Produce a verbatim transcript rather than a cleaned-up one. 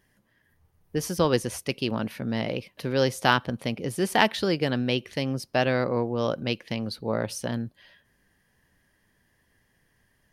This is always a sticky one for me, to really stop and think, is this actually going to make things better or will it make things worse? And